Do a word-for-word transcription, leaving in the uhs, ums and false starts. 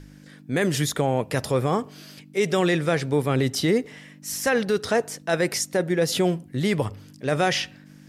même jusqu'en quatre-vingts. Et dans l'élevage bovin laitier, salle de traite avec stabulation libre. La vache